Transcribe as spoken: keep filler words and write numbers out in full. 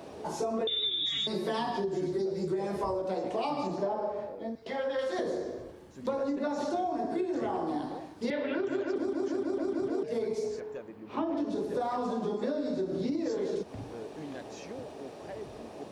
somebody manufactured these big, big grandfather type clocks and stuff, and here there's this. But you've got stone and pieces around now. The evolution takes hundreds of thousands or millions of years.